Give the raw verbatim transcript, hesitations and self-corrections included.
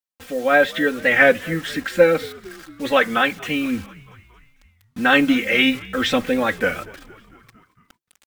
for last year that they had huge success was like nineteen ninety-eight or something like that.